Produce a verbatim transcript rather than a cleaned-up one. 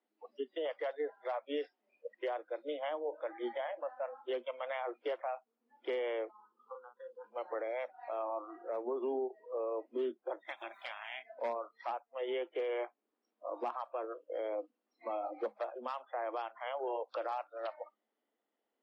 जिससे एहतियाती तदाबीर इख्तियार करनी है वो कर ली जाए। मसलन ये कि मैंने अर्ज किया था कि में पड़े और वुजू भी करते करके आए, और साथ में ये कि वहाँ पर जो इमाम साहिबान हैं वो करार